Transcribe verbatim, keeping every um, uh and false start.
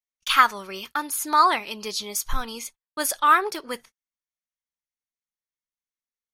Cavalry on smaller indigenous ponies was armed with